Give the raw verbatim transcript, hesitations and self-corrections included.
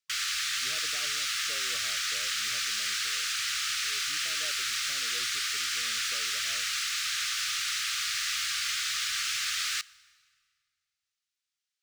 you have a guy who wants to sell you a house, right, and you have the money for it. If you find out that he's kind of racist, but he's willing to sell you the house,